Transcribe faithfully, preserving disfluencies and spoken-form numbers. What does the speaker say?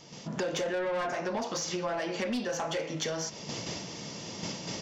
the general one, like the more specific one, like you can meet the subject teachers.